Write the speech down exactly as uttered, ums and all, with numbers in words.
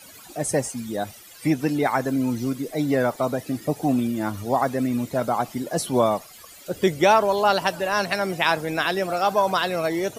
أساسية في ظل عدم وجود أي رقابة حكومية وعدم متابعة الأسواق. التجار والله لحد الآن احنا مش عارفين عليهم رقابة وما عليهم غيط.